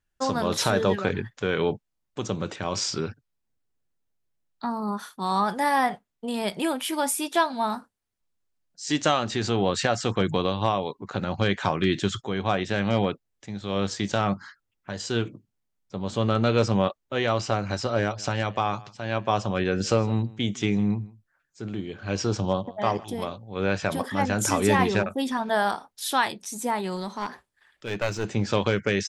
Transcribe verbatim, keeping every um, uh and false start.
什么都能菜都可以。吃是吧？对，我不怎么挑食。哦，好，那你你有去过西藏吗？西藏其实我下次回国的话，我我可能会考虑就是规划一下，因为我听说西藏还是怎么说呢？那个什么二幺三还是二幺三幺八三幺八什么人生必经之旅还是什么道路嘛？对对，我在想就蛮蛮想看自考验一下。驾游，非常的帅。自驾游的话，对，但是听说会被